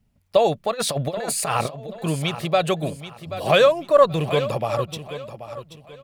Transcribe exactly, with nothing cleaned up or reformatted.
ତୋ ଉପରେ ସବୁବେଳେ ସାର ଓ କୃମି ଥିବା ଯୋଗୁଁ ଭୟଙ୍କର ଦୁର୍ଗନ୍ଧ ବାହାରୁଛି।